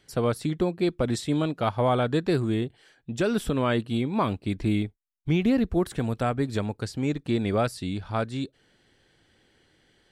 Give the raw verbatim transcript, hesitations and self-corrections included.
सभा सीटों के परिसीमन का हवाला देते हुए जल्द सुनवाई की मांग की थी। मीडिया रिपोर्ट्स के मुताबिक जम्मू कश्मीर के निवासी हाजी